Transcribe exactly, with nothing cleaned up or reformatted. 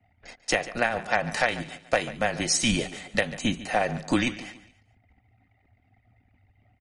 จากลาวผ่านไทยไปมาเลเซียดังที่ท่านกุลิต